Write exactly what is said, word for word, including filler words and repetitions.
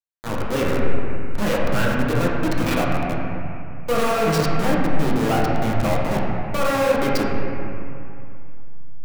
Wait, I had planned to do a picture shop. But I just had to do the last thing.